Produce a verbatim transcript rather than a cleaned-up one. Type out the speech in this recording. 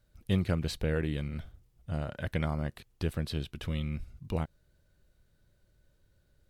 income disparity and uh, economic differences between black